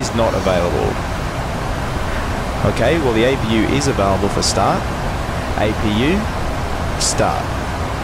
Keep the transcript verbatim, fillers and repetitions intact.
is not available. Okay, well the A P U is available for start. A P U, start.